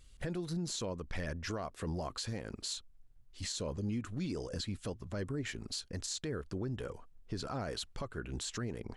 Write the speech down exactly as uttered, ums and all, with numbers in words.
Pendleton saw the pad drop from Locke's hands. He saw the mute wheel as he felt the vibrations and stare at the window, his eyes puckered and straining.